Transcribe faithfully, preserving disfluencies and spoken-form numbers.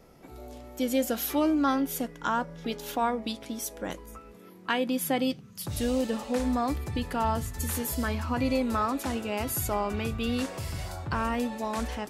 This is a full month setup with four weekly spreads. I decided to do the whole month because this is my holiday month, I guess, so maybe I won't have